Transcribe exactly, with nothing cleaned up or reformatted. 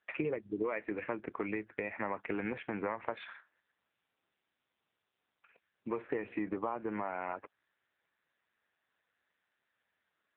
احكي لك دلوقتي دخلت كلية ايه، احنا ما اتكلمناش من زمان فشخ. بص يا سيدي، بعد ما